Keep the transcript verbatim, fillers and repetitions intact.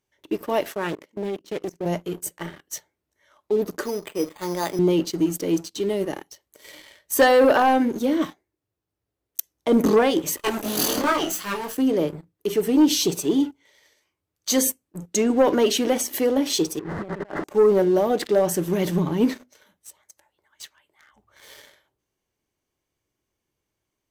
To be quite frank, nature is where it's at. All the cool kids hang out in nature these days. Did you know that? So, um, yeah. Embrace, embrace how you're feeling. If you're feeling shitty, just do what makes you less feel less shitty. Pouring a large glass of red wine.